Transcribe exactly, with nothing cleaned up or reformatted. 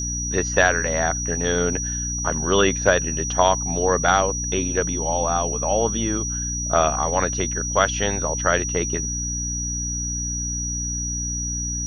this Saturday afternoon. I'm really excited to talk more about A E W All Out with all of you. Uh, I want to take your questions. I'll try to take it